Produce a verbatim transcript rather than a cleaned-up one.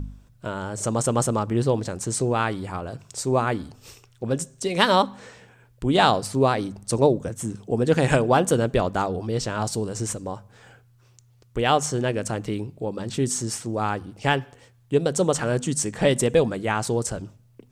呃什么什么什么，比如说我们想吃苏阿姨好了，苏阿姨，我们今天看哦，不要苏阿姨，总共五个字，我们就可以很完整的表达我们也想要说的是什么。不要吃那个餐厅，我们去吃苏阿姨。你看，原本这么长的句子可以直接被我们压缩成